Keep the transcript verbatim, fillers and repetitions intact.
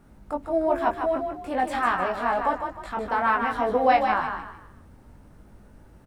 ก็พูดค่ะพูดทีละฉากเลยค่ะแล้วก็ทำตารางให้เขาด้วยค่ะ